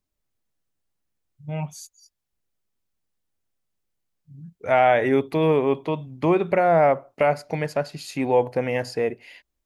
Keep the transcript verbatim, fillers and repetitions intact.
Nossa. Ah, eu tô, eu tô doido pra, pra começar a assistir logo também a série.